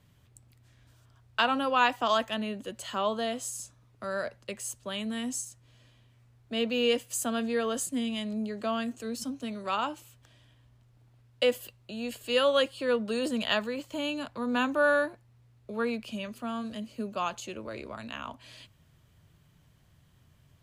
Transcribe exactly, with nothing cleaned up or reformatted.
I don't know why I felt like I needed to tell this or explain this. Maybe if some of you are listening and you're going through something rough, if you feel like you're losing everything, remember where you came from and who got you to where you are now.